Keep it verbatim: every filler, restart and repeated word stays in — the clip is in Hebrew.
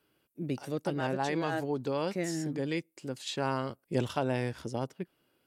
בעקבות המוות שלה. הנעליים הוורודות, גלית לבשה, היא הלכה לחזרת ריק.